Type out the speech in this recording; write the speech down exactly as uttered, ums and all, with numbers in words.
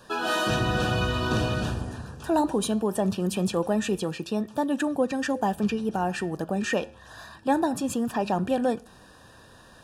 特朗普宣布暂停全球关税九十天，但对中国征收百分之一百二十五的关税。两党进行财长辩论。